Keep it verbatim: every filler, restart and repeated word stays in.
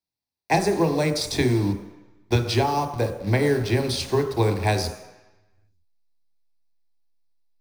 as it relates to the job that Mayor Jim Strickland has